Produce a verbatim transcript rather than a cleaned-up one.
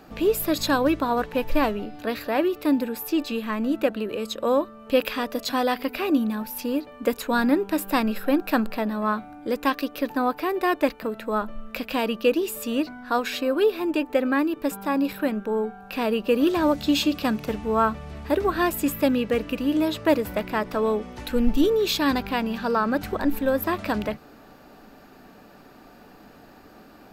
پێی سەرچاوەی باوەڕپێکراوی ڕێکخراوی تەندروستی جیهانی دبلیو ئێچ ئۆ پێکهاتە چالاکەکانی ناوسیر دەتوانن پەستانی خوێن کەم بکەنەوە لە تاقیکردنەوەکاندا دەرکەوتووە کە کاریگەری سیر هاوشێوەی هەندێک دەرمانی پەستانی خوێن بوو و کاریگەری لاوەکیشی کەمتر بووە. هەروەها سیستەمی بەرگری لەش بەرز دەکاتەوە و توندی نیشانەکانی هەڵامەت و ئەنفلۆزا کەم دەکات.